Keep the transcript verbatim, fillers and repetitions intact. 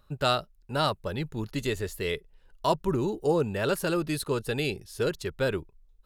అంతా నా పని పూర్తి చేసేస్తే, అప్పుడు ఓ నెల సెలవు తీసుకోవచ్చని సర్ చెప్పారు.